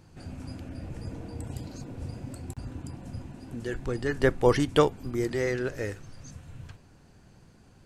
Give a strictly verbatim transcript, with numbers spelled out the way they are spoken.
Después del depósito viene el, eh,